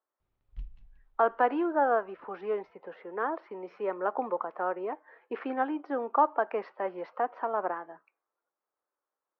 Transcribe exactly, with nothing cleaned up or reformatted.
El període de difusió institucional s'inicia amb la convocatòria i finalitza un cop aquesta hagi estat celebrada.